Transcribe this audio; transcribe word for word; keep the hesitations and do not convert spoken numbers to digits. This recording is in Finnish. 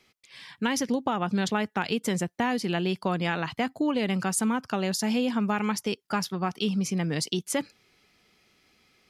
Naiset lupaavat myös laittaa itsensä täysillä likoon ja lähteä kuulijoiden kanssa matkalle, jossa he ihan varmasti kasvavat ihmisinä myös itse.